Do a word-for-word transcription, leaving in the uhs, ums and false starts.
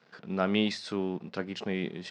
na miejscu tragicznej